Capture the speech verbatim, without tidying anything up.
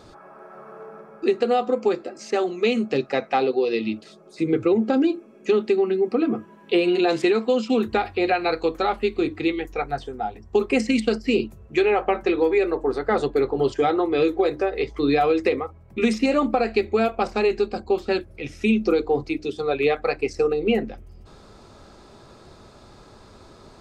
esta nueva propuesta se aumenta el catálogo de delitos. Si me pregunta a mí, yo no tengo ningún problema. En la anterior consulta era narcotráfico y crímenes transnacionales. ¿Por qué se hizo así? Yo no era parte del gobierno, por si acaso, pero como ciudadano me doy cuenta, he estudiado el tema. Lo hicieron para que pueda pasar, entre otras cosas, el, el filtro de constitucionalidad para que sea una enmienda.